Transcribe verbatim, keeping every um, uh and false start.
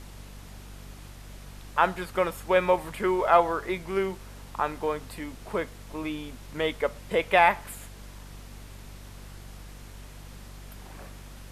I'm just gonna swim over to our igloo. I'm going to quickly make a pickaxe.